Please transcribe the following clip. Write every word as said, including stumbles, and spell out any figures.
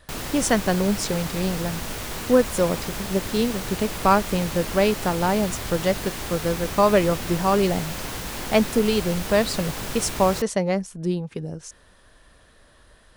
He sent a nuncio into England, who exhorted the king to take part in the great alliance projected for the recovery of the Holy Land, and to lead in person his forces against the infidels.